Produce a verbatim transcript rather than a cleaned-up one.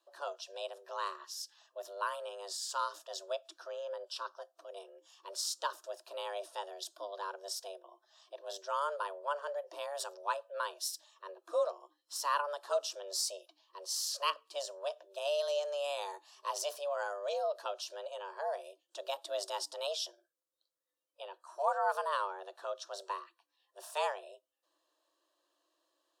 coach made of glass, with lining as soft as whipped cream and chocolate pudding, and stuffed with canary feathers pulled out of the stable. It was drawn by one hundred pairs of white mice, and the poodle sat on the coachman's seat and snapped his whip gaily in the air, as if he were a real coachman in a hurry to get to his destination. In a quarter of an hour the coach was back. The fairy